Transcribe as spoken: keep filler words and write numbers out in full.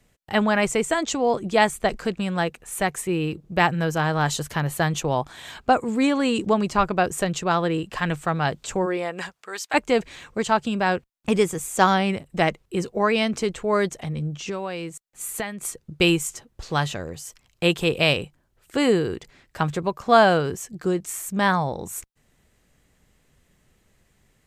And when I say sensual, yes, that could mean like sexy, batting those eyelashes, kind of sensual. But really, when we talk about sensuality kind of from a Taurian perspective, we're talking about it is a sign that is oriented towards and enjoys sense-based pleasures, a k a food, comfortable clothes, good smells.